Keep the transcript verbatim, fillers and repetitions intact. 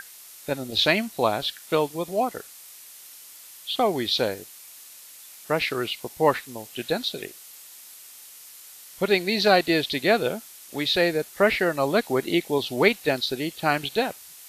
than in the same flask filled with water. So we say, pressure is proportional to density. Putting these ideas together, we say that pressure in a liquid equals weight density times depth.